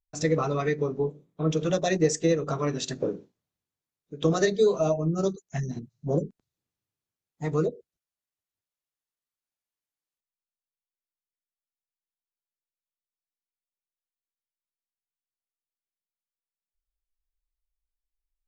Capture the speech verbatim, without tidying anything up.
কাজটাকে ভালোভাবে করবো এবং যতটা পারি দেশকে রক্ষা করার চেষ্টা করবো। তো তোমাদের কি আহ, অন্যরকম, হ্যাঁ হ্যাঁ, বলো। হ্যাঁ বলো।